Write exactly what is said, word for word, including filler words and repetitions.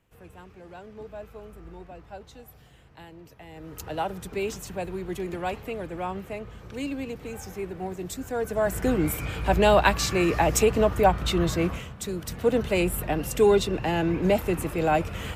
For example, around mobile phones and the mobile pouches, and um, a lot of debate as to whether we were doing the right thing or the wrong thing. Really, really pleased to see that more than two-thirds of our schools have now actually uh, taken up the opportunity to, to put in place um, storage um, methods, if you like,